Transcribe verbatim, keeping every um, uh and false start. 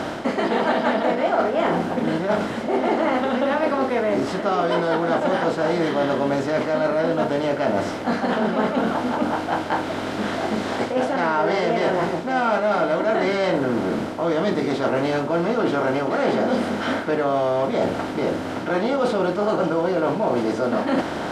Te veo bien. Mírame como que ves. Yo estaba viendo algunas fotos ahí de cuando comencé acá en la radio no tenía canas. Eso no, no, bien, bien. No, no, laburar bien. Obviamente que ellos reniegan conmigo y yo reniego con ellas. Pero bien, bien. Reniego sobre todo cuando voy a los móviles, ¿o no?